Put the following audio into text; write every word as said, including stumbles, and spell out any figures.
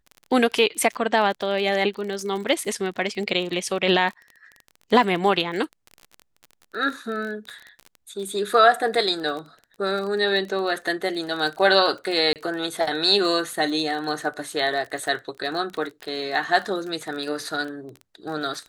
Uno que se acordaba todavía de algunos nombres, eso me pareció increíble sobre la, la memoria, ¿no? Ujú. Sí, sí, fue bastante lindo. Fue un evento bastante lindo. Me acuerdo que con mis amigos salíamos a pasear a cazar Pokémon porque, ajá, todos mis amigos son unos